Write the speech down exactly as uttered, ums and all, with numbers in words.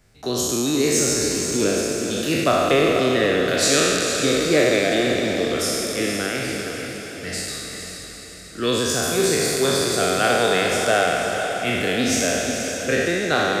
construir esas estructuras y qué papel tiene la educación, y aquí agregaría un punto más, el maestro. Los desafíos expuestos a lo largo de esta entrevista pretenden